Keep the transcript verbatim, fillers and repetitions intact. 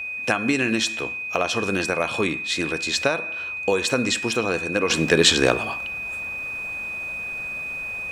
también en esto a las órdenes de Rajoy sin rechistar o están dispuestos a defender los intereses de Álava?